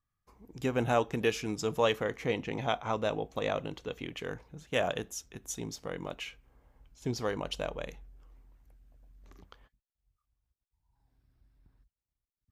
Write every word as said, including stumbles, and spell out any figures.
given how conditions of life are changing, how, how that will play out into the future. Yeah, it's it seems very much seems very much that way.